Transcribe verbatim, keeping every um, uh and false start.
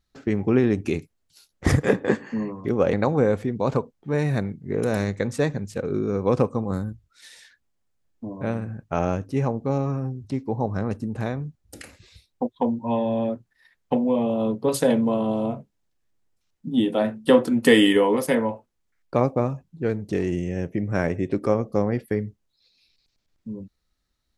phim của Lý Liên Kiệt. Ừ. Kiểu vậy, đóng về phim võ thuật với hành kiểu là cảnh sát hình sự võ thuật không à. Ừ. Ờ, ờ, chứ không có, chứ cũng không hẳn là trinh thám. Không không ờ, không ờ, có xem ờ, cái gì ta, Châu Tinh Trì rồi có xem không? có có cho anh chị, ờ, phim hài thì tôi có coi mấy phim. Ừ.